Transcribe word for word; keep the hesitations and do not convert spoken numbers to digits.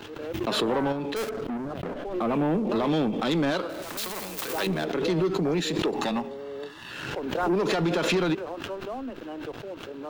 a Sovramonte, a Lamon, Lamon a Imer, Sovramonte a Imer, perché i due comuni si toccano. Uno che abita a Fiera di